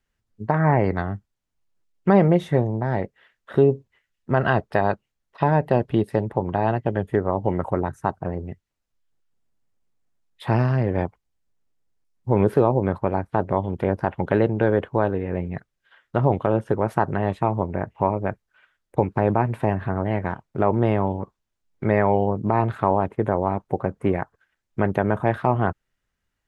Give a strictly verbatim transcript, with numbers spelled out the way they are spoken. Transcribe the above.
ได้นะไม่ไม่เชิงได้คือมันอาจจะถ้าจะพรีเซนต์ผมได้น่าจะเป็นฟีลแบบว่าผมเป็นคนรักสัตว์อะไรเงี้ยใช่แบบผมรู้สึกว่าผมเป็นคนรักสัตว์เพราะผมเจอสัตว์ผมก็เล่นด้วยไปทั่วเลยอะไรเงี้ยแล้วผมก็รู้สึกว่าสัตว์น่าจะชอบผมด้วยเพราะว่าแบบผมไปบ้านแฟนครั้งแรกอะแล้วแมวแมวบ้านเขาอะที่แบบว่าปกติอะมันจะไม่ค่อยเข้าหา